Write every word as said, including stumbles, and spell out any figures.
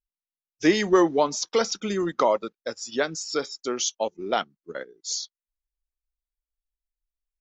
They were once classically regarded as the ancestors of lampreys.